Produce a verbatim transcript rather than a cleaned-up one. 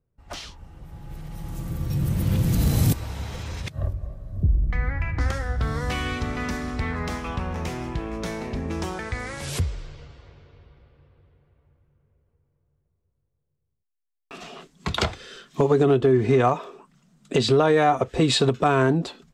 What we're going to do here is lay out a piece of the band